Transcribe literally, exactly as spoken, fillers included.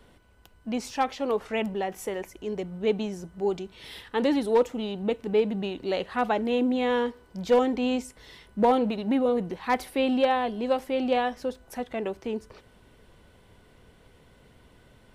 destruction of red blood cells in the baby's body, and this is what will make the baby be like have anemia, jaundice, born be, be born with heart failure, liver failure, so such kind of things.